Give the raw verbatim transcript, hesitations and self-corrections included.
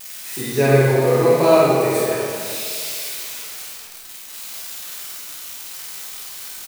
Si ya me compro ropa, lo que sea.